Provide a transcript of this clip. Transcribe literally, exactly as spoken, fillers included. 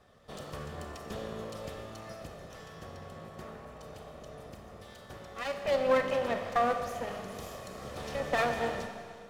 I've been working with Hope since two thousand